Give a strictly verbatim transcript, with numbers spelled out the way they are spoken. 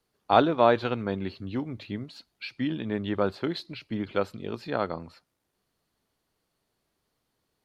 Alle weiteren männlichen Jugendteams spielen in den jeweils höchsten Spielklassen ihres Jahrgangs.